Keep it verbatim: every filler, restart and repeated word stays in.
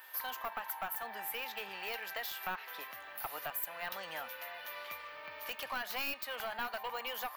com a participação dos ex-guerrilheiros das Farc. A votação é amanhã. Fique com a gente, o Jornal da Globo News já